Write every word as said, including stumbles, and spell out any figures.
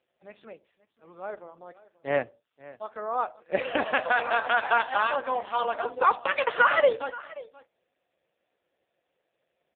next to me. I look over, I'm like, yeah, yeah. Fuck her right. I'm going hard, like, I'm so fucking hard.